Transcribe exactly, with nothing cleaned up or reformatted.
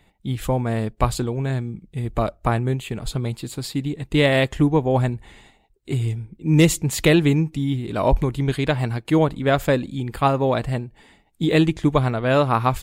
i form af Barcelona, øh, Bayern München og så Manchester City, at det er klubber, hvor han øh, næsten skal vinde de, eller opnå de meritter, han har gjort, i hvert fald i en grad, hvor at han i alle de klubber, han har været, har haft